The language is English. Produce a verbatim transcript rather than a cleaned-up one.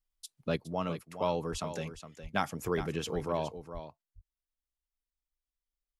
like one of like twelve or something, or something. Not from three, Not but just, three overall. but just overall.